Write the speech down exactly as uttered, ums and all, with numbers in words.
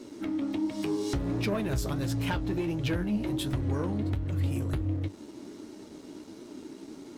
Join us on this captivating journey into the world of healing.